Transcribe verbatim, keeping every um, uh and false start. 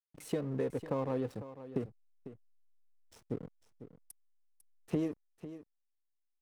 ficción de Pescado Rabioso. Sí. Sí, sí.